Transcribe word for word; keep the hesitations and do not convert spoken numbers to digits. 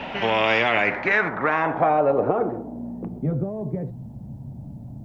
Boy, all right, give Grandpa a little hug. You go get...